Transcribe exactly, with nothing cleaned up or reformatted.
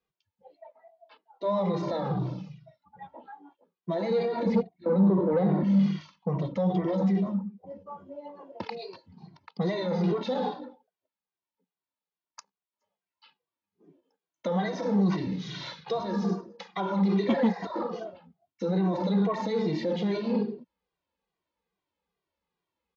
Todo está. Vale, lo incorporar contra todo pronóstico. Vale, ¿nos escucha? Tomar eso como útil. Entonces, al multiplicar esto, tendremos tres por seis, dieciocho y